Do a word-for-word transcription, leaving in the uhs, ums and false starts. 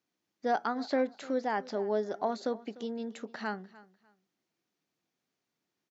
The answer to that was also beginning to come.